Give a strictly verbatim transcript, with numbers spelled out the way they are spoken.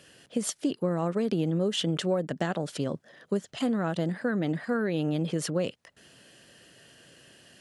His feet were already in motion toward the battlefield, with Penrod and Herman hurrying in his wake.